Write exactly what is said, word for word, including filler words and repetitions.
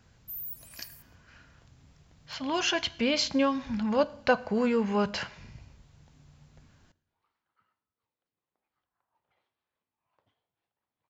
слушать песню вот такую вот.